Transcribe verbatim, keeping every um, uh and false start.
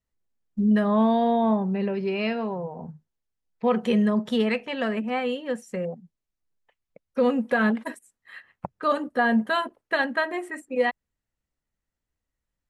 No, me lo llevo, porque no quiere que lo deje ahí, o sea, con tantas, con tanto, tanta necesidad.